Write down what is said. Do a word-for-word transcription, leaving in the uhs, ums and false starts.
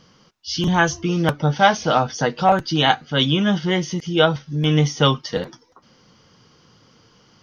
She has been a professor of psychology at the University of Minnesota.